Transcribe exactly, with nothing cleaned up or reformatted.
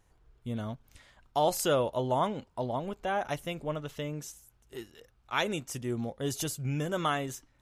you know. Also, along along with that, I think one of the things I need to do more is just minimize